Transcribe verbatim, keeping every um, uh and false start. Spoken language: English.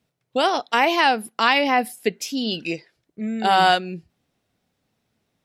Well, I have I have fatigue. Mm. Um,